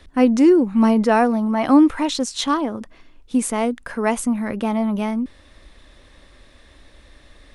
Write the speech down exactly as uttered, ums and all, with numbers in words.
"I do, my darling, my own precious child," he said, caressing her again and again.